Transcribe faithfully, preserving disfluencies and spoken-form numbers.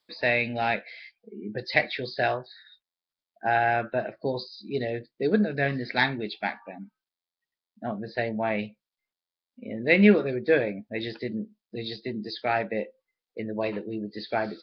saying like protect yourself, uh, but of course, you know, they wouldn't have known this language back then, not in the same way. You know, they knew what they were doing. They just didn't. They just didn't describe it in the way that we would describe it